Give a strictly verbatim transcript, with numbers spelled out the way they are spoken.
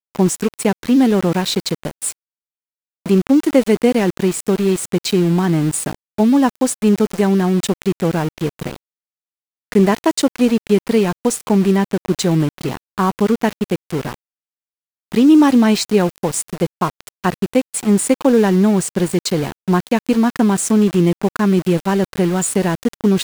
construcția primelor orașe-cetăți. Din punct de vedere al preistoriei speciei umane însă, omul a fost dintotdeauna un cioplitor al pietrei. Când arta cioplirii pietrei a fost combinată cu geometria, a apărut arhitectura. Primii mari maestri au fost, de fapt, arhitecți. În secolul al nouăsprezecelea, Machi afirma că masonii din epoca medievală preluaseră atât cunoștințele